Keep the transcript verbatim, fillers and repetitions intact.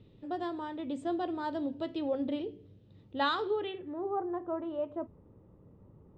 ஒன்பதாம் ஆண்டு டிசம்பர் மாதம் முப்பத்தி ஒன்றில் லாகூரில் மூவர்ண கொடி ஏற்ற